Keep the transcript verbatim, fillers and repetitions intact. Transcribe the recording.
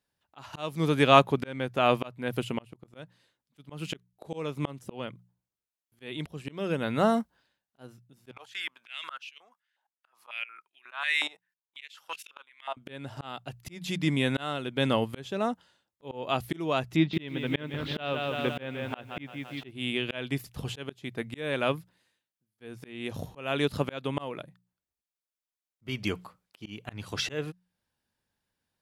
אהבנו את הדירה הקודמת, אהבת נפש או משהו כזה, פשוט משהו שכל הזמן צורם. ואם חושבים על רננה, אז זה לא שהיא איבדה משהו, אבל אולי יש חוסר הלימה בין העתיד שהיא דמיינה לבין ההווה שלה, או אפילו העתיד שהיא מדמיינת עכשיו לבין העתיד שהיא ריאליסטית חושבת שהיא תגיע אליו, וזה יכולה להיות חוויה דומה אולי. בדיוק, כי אני חושב